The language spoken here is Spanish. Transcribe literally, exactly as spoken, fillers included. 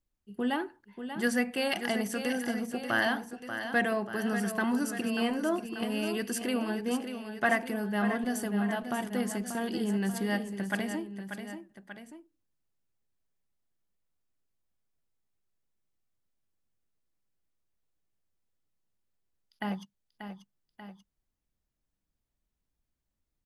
película. Yo sé que en estos días estás ocupada, pero pues nos estamos escribiendo, eh, yo te escribo más bien para que nos veamos la segunda parte de Sexo y en la ciudad, ¿te parece? ¿Te parece? ¿Te parece? Dale, dale, dale.